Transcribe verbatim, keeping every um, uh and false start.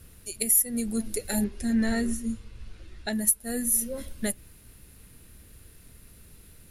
Ese ni gute Athanase, Anastase na